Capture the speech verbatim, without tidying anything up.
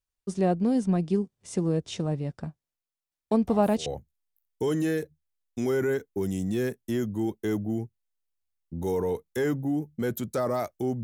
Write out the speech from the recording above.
Возле одной из могил силуэт человека. Он поворачивает. Onye nwere onyinye ịgụ egwu gụrụ egwu metụtara obi.